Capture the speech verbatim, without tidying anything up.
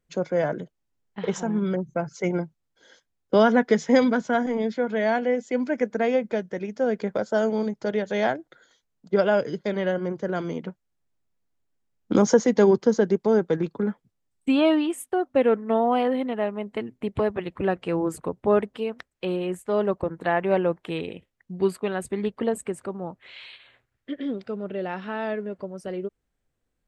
hechos reales. Esas Ajá. me fascinan. Todas las que sean basadas en hechos reales, siempre que traiga el cartelito de que es basado en una historia real, yo la, generalmente la miro. No sé si te gusta ese tipo de película. Sí he visto, pero no es generalmente el tipo de película que busco, porque es todo lo contrario a lo que busco en las películas, que es como, como relajarme o como salir